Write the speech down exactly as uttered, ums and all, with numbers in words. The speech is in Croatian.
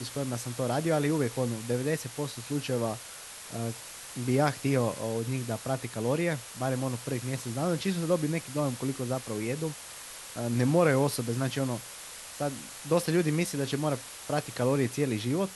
s kojima sam to radio, ali uvijek ono, u devedeset posto slučajeva uh, bi ja htio od njih da prati kalorije, barem ono prvih mjesec dana, čisto da dobiju neki dojam koliko zapravo jedu. Uh, ne moraju osobe, znači ono, sad dosta ljudi misli da će morati prati kalorije cijeli život,